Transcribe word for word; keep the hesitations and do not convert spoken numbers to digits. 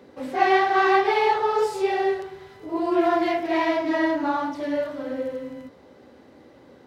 Faire aller aux cieux, où l'on est pleinement heureux.